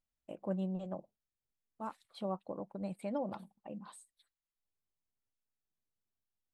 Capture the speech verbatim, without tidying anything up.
えー、ごにんめのは小学校ろくねん生の女の子がいます。